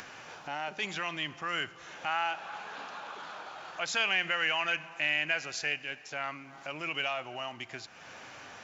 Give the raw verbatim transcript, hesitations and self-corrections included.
Uh, things are on the improve. Uh, I certainly am very honoured, and as I said, it's um, a little bit overwhelmed because